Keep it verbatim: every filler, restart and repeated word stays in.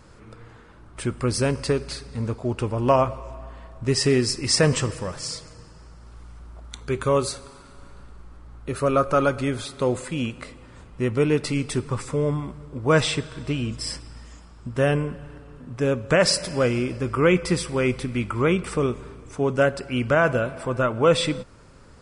to present it in the court of Allah, this is essential for us. Because if Allah Ta'ala gives tawfiq, the ability to perform worship deeds, then the best way, the greatest way to be grateful for that ibadah, for that worship,